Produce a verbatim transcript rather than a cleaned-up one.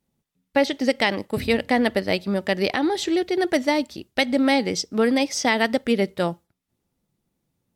Πες ότι δεν κάνει κουφιό κανένα παιδάκι μυοκαρδία. Άμα σου λέει ότι ένα παιδάκι πέντε μέρες μπορεί να έχει σαράντα πυρετό.